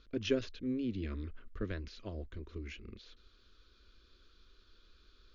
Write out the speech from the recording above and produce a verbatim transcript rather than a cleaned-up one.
A just medium prevents all conclusions.